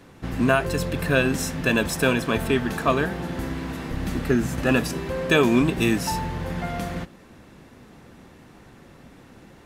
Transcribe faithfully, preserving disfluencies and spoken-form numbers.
Not just because Deneb Stone is my favorite color, because Deneb Stone is